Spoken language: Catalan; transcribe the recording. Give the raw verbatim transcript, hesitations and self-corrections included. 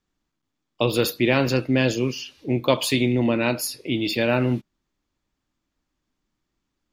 Els aspirants admesos, un cop siguin nomenats, iniciaran un